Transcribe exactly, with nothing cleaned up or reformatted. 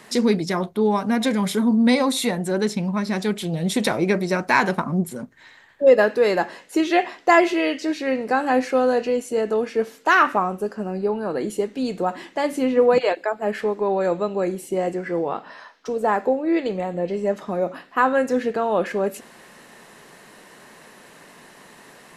机会比较多，那这种时候没有选择的情况下，就只能去找一个比较大的房子。对的，对的。其实，但是就是你刚才说的，这些都是大房子可能拥有的一些弊端。但其实我也刚才说过，我有问过一些，就是我住在公寓里面的这些朋友，他们就是跟我说，